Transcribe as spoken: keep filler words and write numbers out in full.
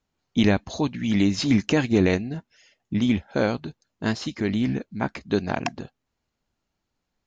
Il a produit les îles Kerguelen, l'île Heard ainsi que l'île Macdonald.